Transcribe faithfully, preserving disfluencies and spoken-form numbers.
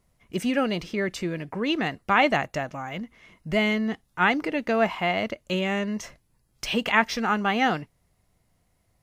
If you don't adhere to an agreement by that deadline, then I'm going to go ahead and take action on my own.